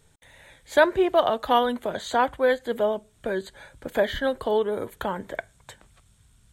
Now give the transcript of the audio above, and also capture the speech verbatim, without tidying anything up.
Some people are calling for a software developer's professional code of conduct.